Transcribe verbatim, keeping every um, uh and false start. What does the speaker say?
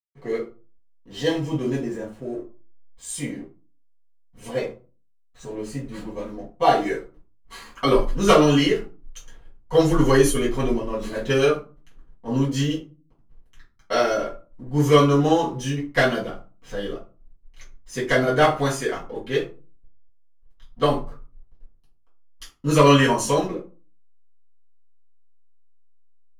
que j'aime vous donner des infos sûres, vraies, sur le site du gouvernement, pas ailleurs. Alors, nous allons lire, comme vous le voyez sur l'écran de mon ordinateur, on nous dit euh, gouvernement du Canada, ça y est là. C'est canada point c a, ok? Donc, nous allons lire ensemble.